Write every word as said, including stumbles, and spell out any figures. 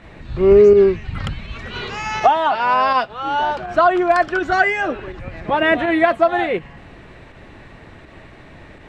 Boo. Oh! Ah. Saw you, Andrew, saw you! Come on, Andrew, you got somebody!